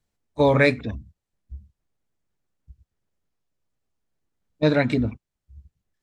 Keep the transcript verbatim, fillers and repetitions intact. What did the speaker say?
Correcto. No, tranquilo.